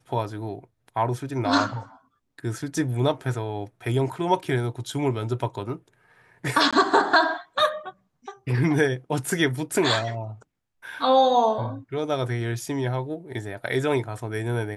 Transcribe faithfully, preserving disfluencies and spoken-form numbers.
싶어가지고 바로 술집 나와서 그 술집 문 앞에서 배경 크로마키를 해놓고 줌을 면접 봤거든. 근데 어떻게 붙은 거야. 어, 어, 그러다가 되게 열심히 하고 이제 약간 애정이 가서 내년에